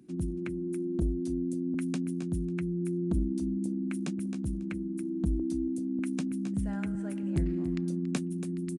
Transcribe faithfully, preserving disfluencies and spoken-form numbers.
Sounds like an earphone.